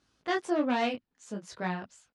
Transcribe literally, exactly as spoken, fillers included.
"That's all right," said Scraps.